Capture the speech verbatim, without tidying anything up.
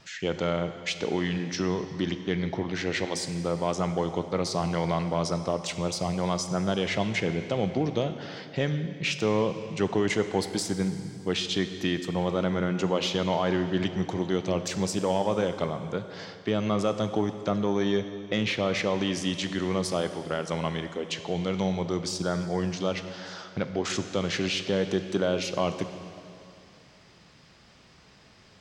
ya da işte oyuncu birliklerinin kuruluş aşamasında bazen boykotlara sahne olan, bazen tartışmalara sahne olan sistemler yaşanmış elbette, ama burada hem işte o Djokovic ve Pospisil'in başı çektiği, turnuvadan hemen önce başlayan o ayrı bir birlik mi kuruluyor tartışmasıyla o havada yakalandı. Bir yandan zaten Covid'den dolayı en şaşalı izleyici grubuna sahip olur her zaman Amerika açık. Onların olmadığı bir slam, oyuncular hani boşluktan aşırı şikayet ettiler. Artık